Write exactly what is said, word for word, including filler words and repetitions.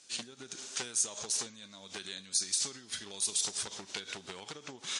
hiljadite zaposlen je na odeljenju za istoriju Filozofskog fakulteta u Beogradu,